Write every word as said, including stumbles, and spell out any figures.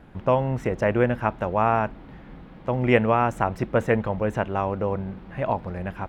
ต้องเสียใจด้วยนะครับแต่ว่าต้องเรียนว่า สามสิบเปอร์เซ็นต์ ของบริษัทเราโดนให้ออกหมดเลยนะครับ